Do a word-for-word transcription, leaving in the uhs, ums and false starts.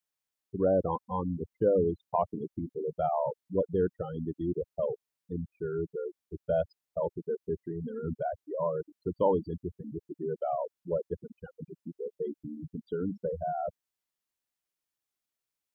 thread on, on the show is talking to people about what they're trying to do to help ensure the, the best health of their fishery in their own backyard. So it's always interesting just to hear about what different challenges people are facing and concerns they have.